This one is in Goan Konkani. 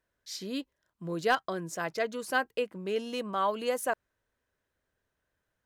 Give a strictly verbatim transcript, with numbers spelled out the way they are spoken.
शी, म्हज्या अनसाच्या ज्युसांत एक मेल्ली मावली आसा.